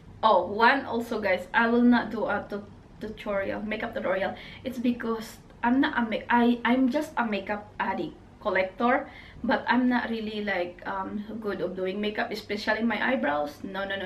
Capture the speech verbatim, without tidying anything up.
Oh, one also guys, I will not do a tutorial, makeup tutorial. It's because I'm not a make I I'm just a makeup addict collector, but I'm not really like um good of doing makeup, especially my eyebrows. No no no